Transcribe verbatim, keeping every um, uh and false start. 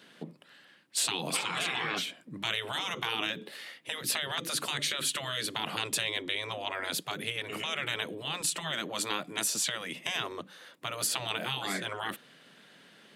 Solo Sasquatch, but he wrote about it. He so he wrote this collection of stories about hunting and being in the wilderness, but he included in it one story that was not necessarily him, but it was someone else. Right. And